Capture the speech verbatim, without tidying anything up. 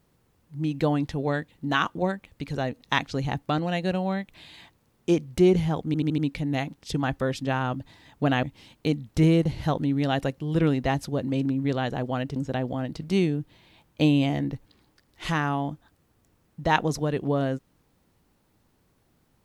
me going to work, not work, because I actually have fun when I go to work, it did help me, me connect to my first job when I, it did help me realize, like, literally that's what made me realize I wanted things that I wanted to do, and how that was what it was.